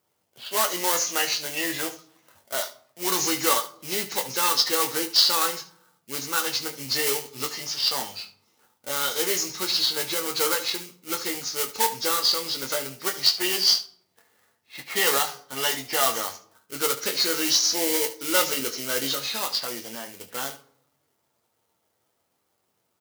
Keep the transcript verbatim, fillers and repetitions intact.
Slightly more information than usual. Uh, what have we got? New pop dance girl group signed with management and deal, looking for songs. Uh, they've even pushed us in a general direction, looking for pop dance songs in the vein of Britney Spears, Shakira and Lady Gaga. We've got a picture of these four lovely looking ladies. I shan't tell you the name of the band.